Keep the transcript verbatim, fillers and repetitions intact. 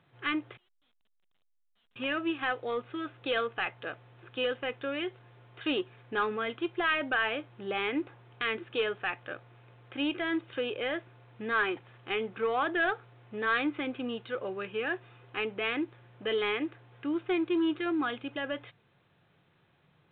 And here we have also a scale factor. Scale factor is three. Now multiply by length and scale factor. three times three is nine. And draw the nine centimeter over here, and then the length two centimeter multiplied by